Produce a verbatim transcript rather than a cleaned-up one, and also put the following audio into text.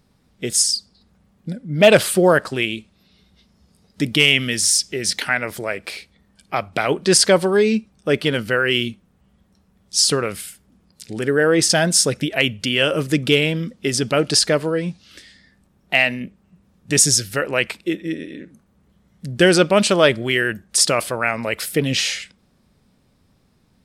it's metaphorically, the game is is kind of like about discovery, like in a very sort of literary sense. Like the idea of the game is about discovery, and this is very like it, it, there's a bunch of like weird stuff around like Finnish